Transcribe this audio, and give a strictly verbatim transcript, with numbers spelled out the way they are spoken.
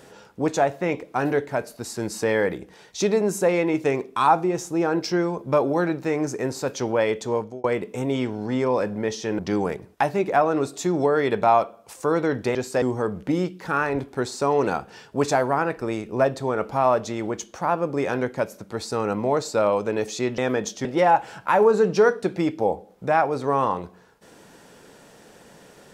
which I think undercuts the sincerity. She didn't say anything obviously untrue, but worded things in such a way to avoid any real admission of doing. I think Ellen was too worried about further damage to her be kind persona, which ironically led to an apology which probably undercuts the persona more so than if she had damaged to, yeah, I was a jerk to people. That was wrong.